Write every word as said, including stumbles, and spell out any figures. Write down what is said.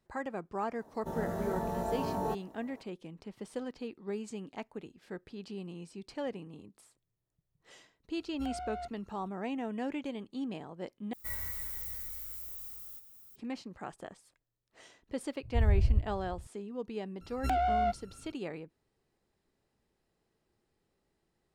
part of a broader corporate reorganization being undertaken to facilitate raising equity for P G and E's utility needs. P G and E spokesman Paul Moreno noted in an email that no commission process. Pacific Generation L L C will be a majority-owned subsidiary of